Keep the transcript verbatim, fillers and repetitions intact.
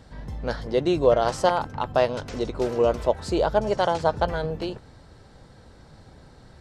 Nah, jadi gue rasa apa yang jadi keunggulan Foxy akan kita rasakan nanti